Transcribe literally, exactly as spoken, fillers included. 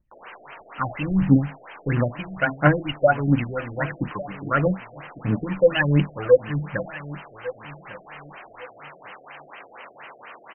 Asimismo, el Batista ha dedicado un video didáctico titulado Intentionally Electric Shock.